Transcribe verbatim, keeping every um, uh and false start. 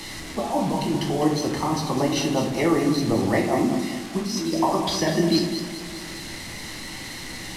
Well, looking towards the constellation of Aries, the ram, we see ARP seventy.